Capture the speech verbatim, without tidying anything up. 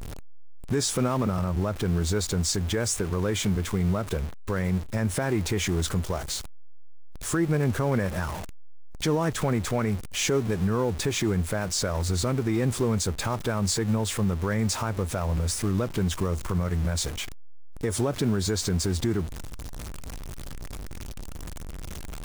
This phenomenon of leptin resistance suggests that relation between leptin, brain, and fatty tissue is complex. Friedman and Cohen et al. July twenty twenty, showed that neural tissue in fat cells is under the influence of top-down signals from the brain's hypothalamus through leptin's growth-promoting message. If leptin resistance is due to